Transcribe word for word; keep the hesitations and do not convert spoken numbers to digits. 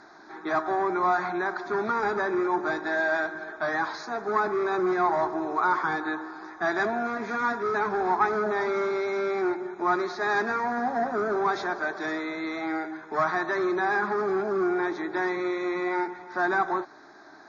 يقول أهلكت مالا لبدا أيحسب أن لم يره أحد ألم نجعل له عينين ولسانا وشفتين وهديناه النجدين فلقد